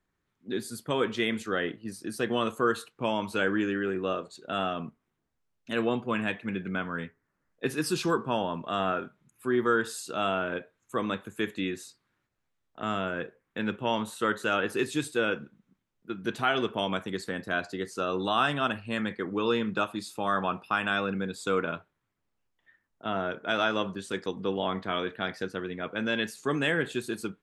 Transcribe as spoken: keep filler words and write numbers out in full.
This is poet James Wright. He's it's like one of the first poems that I really really loved. Um, and at one point I had committed to memory. It's it's a short poem, uh, free verse uh, from like the fifties. Uh, and the poem starts out. It's it's just uh, the the title of the poem I think is fantastic. It's uh, lying on a hammock at William Duffy's farm on Pine Island, Minnesota. Uh, I, I love just like the, the long title. It kind of sets everything up, and then it's from there. It's just it's a